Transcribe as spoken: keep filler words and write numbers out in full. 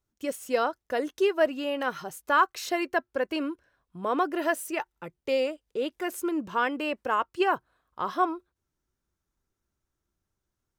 इत्यस्य कल्कीवर्येण हस्ताक्षरितप्रतिं मम गृहस्य अट्टे एकस्मिन् भाण्डे प्राप्य अहं